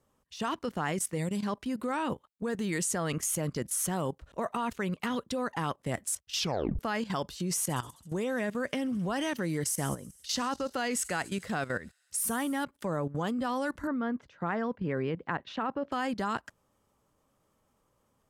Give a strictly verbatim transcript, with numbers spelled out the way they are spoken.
Shopify's there to help you grow. Whether you're selling scented soap or offering outdoor outfits, Shopify helps you sell. Wherever and whatever you're selling, Shopify's got you covered. Sign up for a one dollar per month trial period at shopify dot com.